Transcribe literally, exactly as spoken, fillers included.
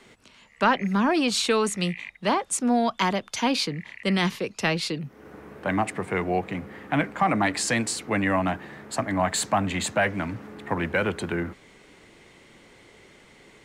But Murray assures me that's more adaptation than affectation. They much prefer walking, and it kind of makes sense when you're on a something like spongy sphagnum. It's probably better to do